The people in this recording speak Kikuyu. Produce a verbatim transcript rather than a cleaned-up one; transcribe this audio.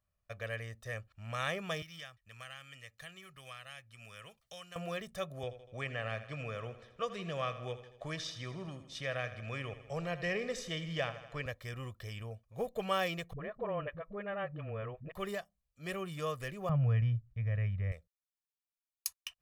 agararite mai mairia ni maramenyeka ni undu wa rangi mweru ona mweri taguo wina rangi mweru no thiine waguo kwi ciururu cia rangi mwiru ona ndere-ini cia iria kwina kiruru keiru guku mai-ini kuria kuroneka kwina rangi mweru ni kuria miruri ya utheri wa mweri igereire.